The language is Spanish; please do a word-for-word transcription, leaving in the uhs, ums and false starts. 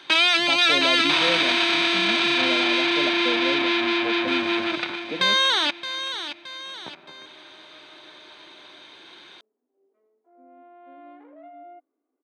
bajo el abrigo del Altísimo y morará bajo la sombra del Omnipotente. Creo